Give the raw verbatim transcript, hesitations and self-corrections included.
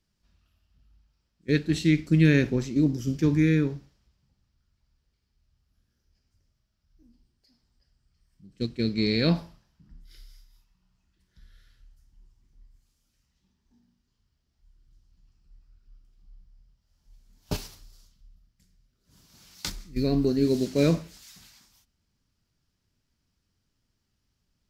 의 뜻이 그녀의 것이, 이거 무슨 격이에요? 목적격이에요? 이거 한번 읽어볼까요?